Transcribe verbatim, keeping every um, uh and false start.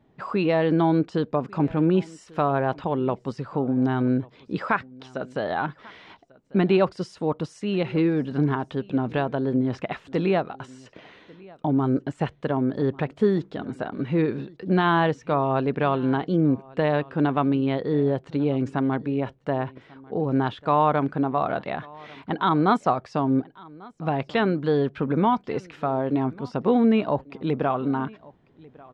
sker någon typ av kompromiss för att hålla oppositionen i schack så att säga. Men det är också svårt att se hur den här typen av röda linjer ska efterlevas. Om man sätter dem i praktiken sen. Hur, när ska Liberalerna inte kunna vara med i ett regeringssamarbete och när ska de kunna vara det? En annan sak som verkligen blir problematisk för Nyamko Sabuni och Liberalerna